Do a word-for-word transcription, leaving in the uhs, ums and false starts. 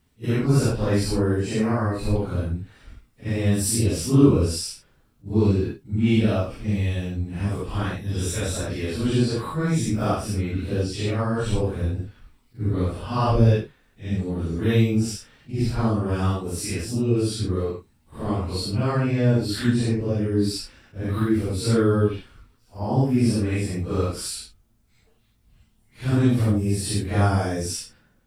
It was a place where J R R Tolkien and C S Lewis would meet up and have a pint and discuss ideas, which is a crazy thought to me because J R R Tolkien, who wrote The Hobbit and Lord of the Rings, he's palling around with C S Lewis, who wrote Chronicles of Narnia, The Screwtape Letters, and Grief Observed, all these amazing books coming from these two guys